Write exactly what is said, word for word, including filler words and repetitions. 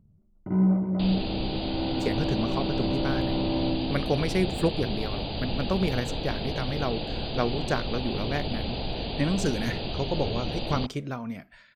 เสียงก็ถึงมาเคาะประตูที่บ้านมันคงไม่ใช่ฟลุกอย่างเดียวมันมันต้องมีอะไรสักอย่างที่ทำให้เราเรารู้จักเราอยู่ละแวกนั้นในหนังสือนะเขาก็บอกว่าให้ความคิดเราเนี่ย